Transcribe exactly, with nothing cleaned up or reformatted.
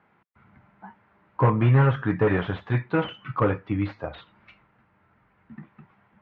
Combina los criterios estrictos y colectivistas.